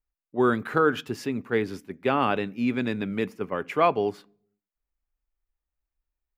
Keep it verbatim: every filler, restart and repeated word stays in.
we're encouraged to sing praises to God, and even in the midst of our troubles,